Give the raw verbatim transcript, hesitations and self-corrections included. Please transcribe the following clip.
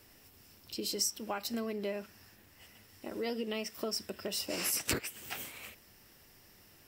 She's just watching the window. Got a real good, nice close-up of Chris' face.